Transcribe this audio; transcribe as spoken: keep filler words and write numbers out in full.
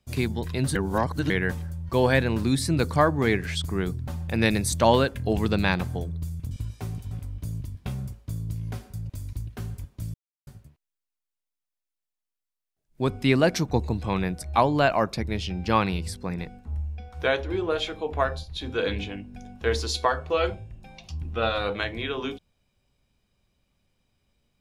cable into the rocket generator, go ahead and loosen the carburetor screw and then install it over the manifold. With the electrical components, I'll let our technician Johnny explain it. There are three electrical parts to the engine. There's the spark plug, the magneto loop